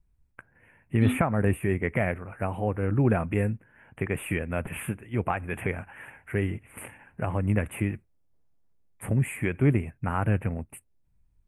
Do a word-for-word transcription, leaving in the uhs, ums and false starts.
因为上面的雪也给盖住了，然后这路两边这个雪呢是又把你的吹下来，所以然后你得去从雪堆里拿着这种